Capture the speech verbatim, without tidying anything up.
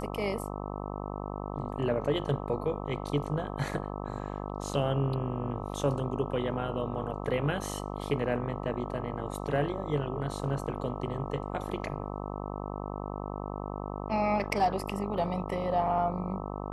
¿Este qué es? La verdad yo tampoco. Echidna son, son de un grupo llamado monotremas. Generalmente habitan en Australia y en algunas zonas del continente africano. Ah, claro, es que seguramente era...